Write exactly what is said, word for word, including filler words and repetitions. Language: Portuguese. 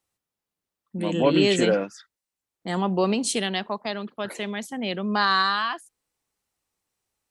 Uma boa Beleza. mentira essa. É uma boa mentira, não é qualquer um que pode ser marceneiro, mas